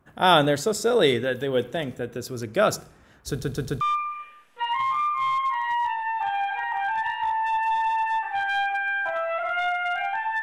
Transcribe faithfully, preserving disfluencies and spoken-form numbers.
Ah, and they're so silly that they would think that this was a gust. So to, to, to